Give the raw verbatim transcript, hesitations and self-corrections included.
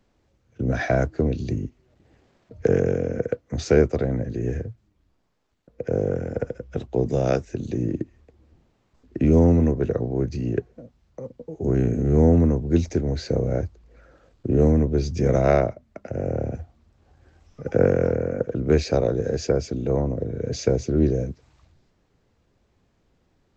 المحاكم اللي آه مسيطرين عليها، آه القضاة اللي يؤمنوا بالعبودية ويؤمنوا بقلة المساواة ويؤمنوا بازدراء آه آه البشر على أساس اللون وعلى أساس الولادة.